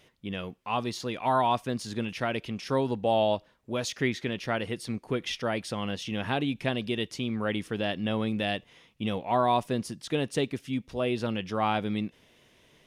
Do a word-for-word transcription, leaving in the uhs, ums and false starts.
you know, obviously our offense is going to try to control the ball. West Creek's going to try to hit some quick strikes on us. You know, how do you kind of get a team ready for that, knowing that, you know, our offense, it's going to take a few plays on a drive? I mean,